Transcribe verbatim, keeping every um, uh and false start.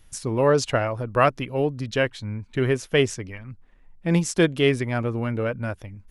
Solora's trial had brought the old dejection to his face again, and he stood gazing out of the window at nothing.